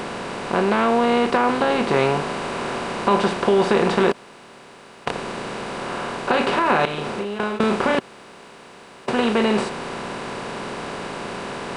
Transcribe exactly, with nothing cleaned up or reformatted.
And now we're downloading. I'll just pause it until it's... Okay, the um, print has been in...